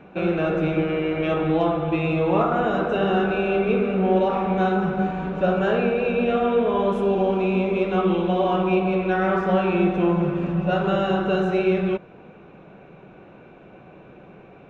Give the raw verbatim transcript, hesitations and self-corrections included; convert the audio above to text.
من ربي وآتاني منه رحمة فمن ينصرني من الله إن عصيته فما تزيد